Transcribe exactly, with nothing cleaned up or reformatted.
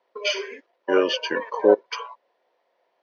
Is to court.